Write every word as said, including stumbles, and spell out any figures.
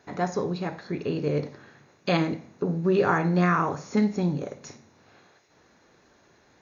That's what we have created, and we are now sensing it.